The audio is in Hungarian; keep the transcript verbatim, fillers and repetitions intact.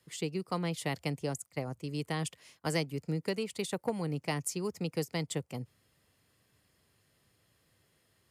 szükségük, amely serkenti a kreativitást, az együttműködést és a kommunikációt, miközben csökkent